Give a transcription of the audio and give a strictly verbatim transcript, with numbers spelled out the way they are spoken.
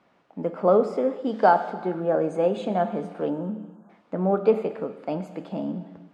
The closer he got to the realization of his dream, the more difficult things became.